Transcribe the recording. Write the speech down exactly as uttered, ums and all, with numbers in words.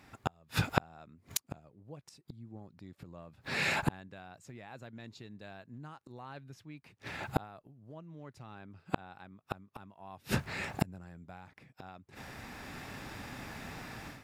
of um, uh, what you won't do for love. And uh, so, yeah, as I mentioned, uh, not live this week. Uh, one more time, uh, I'm I'm I'm off, and then I am back. Um,